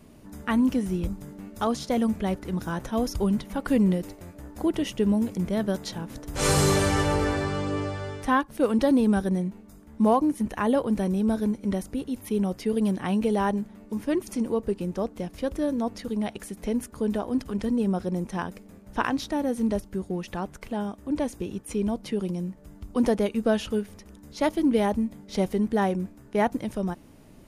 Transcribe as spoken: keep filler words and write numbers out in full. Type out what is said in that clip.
Angesehen. Ausstellung bleibt im Rathaus und verkündet. Gute Stimmung in der Wirtschaft. Tag für Unternehmerinnen. Morgen sind alle Unternehmerinnen in das B I C Nordthüringen eingeladen. Um fünfzehn Uhr beginnt dort der vierte Nordthüringer Existenzgründer- und Unternehmerinnentag. Veranstalter sind das Büro Startklar und das B I C Nordthüringen. Unter der Überschrift Chefin werden, Chefin bleiben werden Informationen